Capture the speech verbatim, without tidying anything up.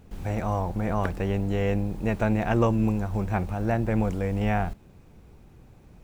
ไม่ออกไม่ออกใจเย็นๆเนี่ยตอนนี้อารมณ์มึงอะหุนหันพลันแล่นไปหมดเลยเนี่ย